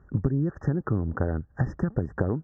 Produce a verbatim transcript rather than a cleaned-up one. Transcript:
break چھنہٕ کٲم کران اَسہِ کیاہ پَزِ کَرُن